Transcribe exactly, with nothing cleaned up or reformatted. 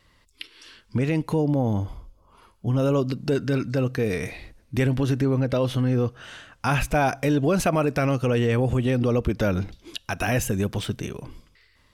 Miren cómo uno de los de, de, de los que dieron positivo en Estados Unidos, hasta el buen samaritano que lo llevó huyendo al hospital, hasta ese dio positivo.